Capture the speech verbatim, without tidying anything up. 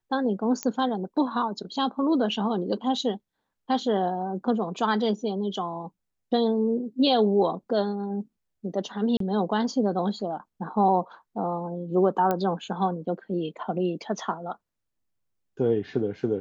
当你公司发展的不好，走下坡路的时候，你就开始开始各种抓这些那种跟业务跟你的产品没有关系的东西了。然后，嗯、呃如果到了这种时候，你就可以考虑跳槽了。对，是的，是的，